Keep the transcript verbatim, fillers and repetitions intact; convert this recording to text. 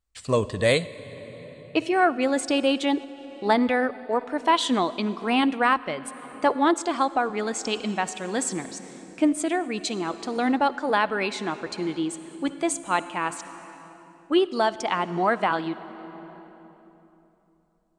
Flow today. If you're a real estate agent, lender, or professional in Grand Rapids that wants to help our real estate investor listeners, consider reaching out to learn about collaboration opportunities with this podcast. We'd love to add more value